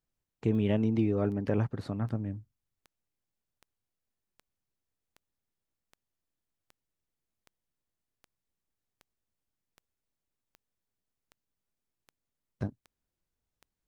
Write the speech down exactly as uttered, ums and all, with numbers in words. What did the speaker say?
que miran individualmente a las personas también. Ta-